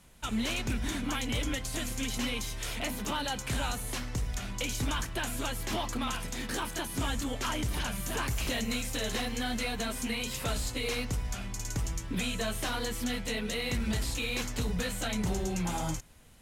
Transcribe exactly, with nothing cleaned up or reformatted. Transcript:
Am Leben, mein Image schützt mich nicht, es ballert krass. Ich mach das, was Bock macht, raff das mal, du alter Sack. Der nächste Rentner, der das nicht versteht, wie das alles mit dem Image geht. Du bist ein Boomer.